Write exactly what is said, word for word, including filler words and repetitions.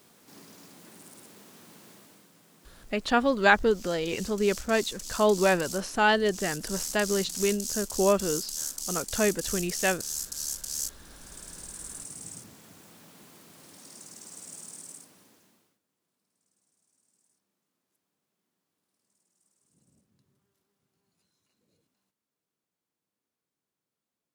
They travelled rapidly until the approach of cold weather decided them to establish winter quarters on October twenty-seventh.